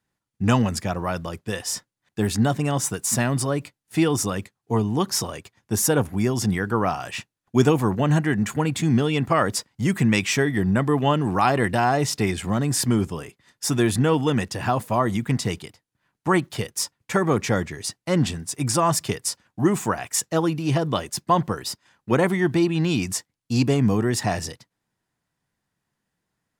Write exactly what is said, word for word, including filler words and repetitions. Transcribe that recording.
No one's got a ride like this. There's nothing else that sounds like, feels like, or looks like the set of wheels in your garage. With over one hundred twenty-two million parts, you can make sure your number one ride or die stays running smoothly, so there's no limit to how far you can take it. Brake kits, turbochargers, engines, exhaust kits, roof racks, L E D headlights, bumpers, whatever your baby needs, eBay Motors has it.